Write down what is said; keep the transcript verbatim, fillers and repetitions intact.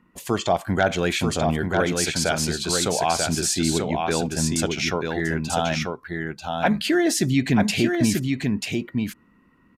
First off, congratulations First on off, your congratulations great success. It's just so success. awesome to see what so you awesome built in such a short period of time. Such a short period of time. I'm curious if you can I'm take me. If you can take me.